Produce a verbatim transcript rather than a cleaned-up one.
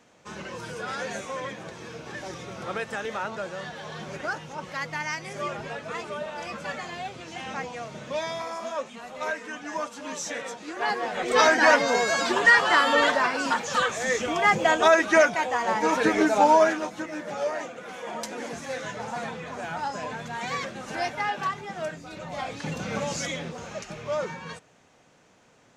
Hombre, estoy animando yo. Catalanes y catalanes y un español. ¡Oh! ¡Ay, que you watching this shit! Y una andaluza ahí. Una andaluza y catalana. Look at me boy, look at me boy. Vete al barrio a dormirte ahí.